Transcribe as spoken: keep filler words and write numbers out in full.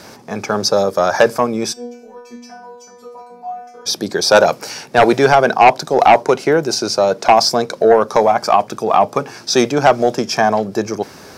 in terms of uh, headphone usage, or two channel in terms of like a monitor or speaker setup. Now we do have an optical output here. This is a Toslink or a coax optical output, so you do have multi-channel digital.